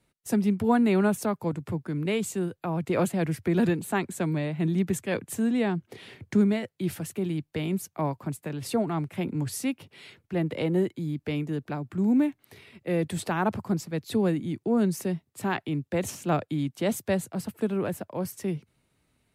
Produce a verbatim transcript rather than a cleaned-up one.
Som din bror nævner, så går du på gymnasiet, og det er også her, du spiller den sang, som uh, han lige beskrev tidligere. Du er med i forskellige bands og konstellationer omkring musik, blandt andet i bandet Blau Blume. Uh, du starter på konservatoriet i Odense, tager en bachelor i jazzbass, og så flytter du altså også til